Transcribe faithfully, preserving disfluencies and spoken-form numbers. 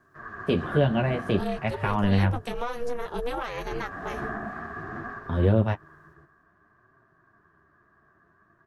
สิบเครื่องก็ได้สิบเออแอคเคาท์เลยไหมครับก็ต้องเล่นโปเกมอนใช่ไหมเออไม่ไหวอันนั้นหนักไปเอาเยอะไป